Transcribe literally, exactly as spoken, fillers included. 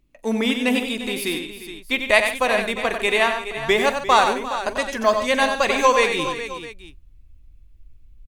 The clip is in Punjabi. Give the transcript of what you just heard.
ਉਮੀਦ ਨਹੀਂ ਕੀਤੀ ਸੀ ਕਿ ਟੈਕਸ ਭਰਨ ਦੀ ਪ੍ਰਕਿਰਿਆ ਬੇਹੱਦ ਭਾਰੂ ਅਤੇ ਚੁਣੌਤੀਆਂ ਨਾਲ ਭਰੀ ਹੋਵੇਗੀ।